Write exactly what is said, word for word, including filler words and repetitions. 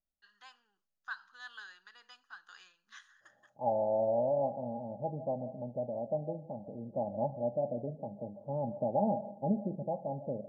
เด้งฝั่งเพื่อนเลยไม่ได้เด้งฝั่งตัวเองอ๋ออ่าอ่าถ้าเป็นกรมันมันจะแบบว่าต้องเด้งฝั่งตัวเองก่อนเนาะแล้วก็ไปเด้งฝั่งตรงข้ามแต่ว่าอันนี้คือเฉพาะการเสิร์ฟ